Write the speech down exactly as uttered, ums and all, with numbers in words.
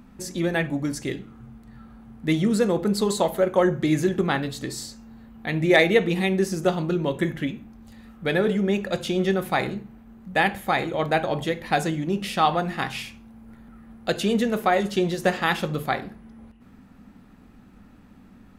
even at Google scale. They use an open source software called Bazel to manage this. And the idea behind this is the humble Merkle tree. Whenever you make a change in a file, that file or that object has a unique S H A one hash. A change in the file changes the hash of the file.